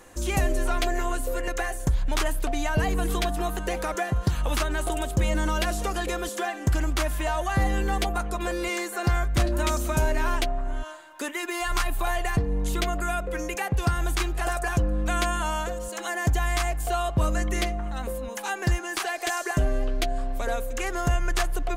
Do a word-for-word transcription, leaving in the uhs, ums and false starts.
Changes and I know it's for the best. I'm blessed to be alive and so much more to take a breath. I was under so much pain and all that struggle gave me strength. Couldn't pray for a while, now I'm back on my knees and I repent to my father. Could it be my fault that she me grew up in the ghetto and my skin color black? Ah, some man a try X out poverty, and for my family my circle of black. Father forgive me when me just up